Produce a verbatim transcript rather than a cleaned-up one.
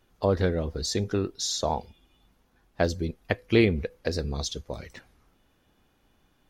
Author of a single song, has been acclaimed as a master poet.